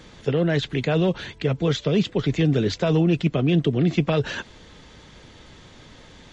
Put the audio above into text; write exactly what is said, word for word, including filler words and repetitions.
Barcelona ha explicado que ha puesto a disposición del Estado un equipamiento municipal